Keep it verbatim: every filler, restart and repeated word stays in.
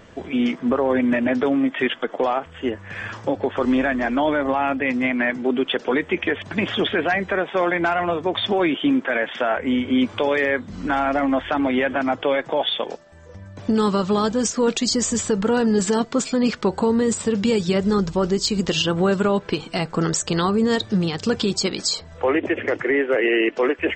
i brojne nedoumice i špekulacije oko formiranja nove vlade, njene buduće politike. Nisu se zainteresovali naravno zbog svojih interesa i, i to je naravno samo jedan, a to je Kosovo. Nova vlada suočit će se sa brojem nezaposlenih po kome je Srbija jedna od vodećih država u Evropi. Ekonomski novinar Mijat Lakićević. Politička kriza i politički